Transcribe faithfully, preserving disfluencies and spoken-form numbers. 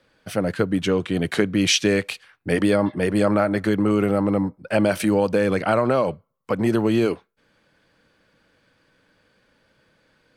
And I could be joking. It could be shtick. Maybe I'm maybe I'm not in a good mood and I'm going to M F you all day. Like, I don't know, but neither will you.